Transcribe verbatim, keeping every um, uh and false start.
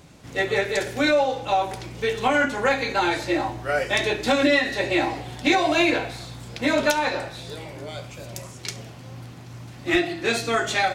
If, if, if we'll uh, learn to recognize Him right. and to tune in to Him, He'll lead us. He'll guide us. And this third chapter